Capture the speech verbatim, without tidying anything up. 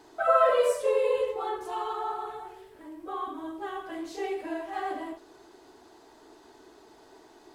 Early street one time, and Mama laugh and shake her head at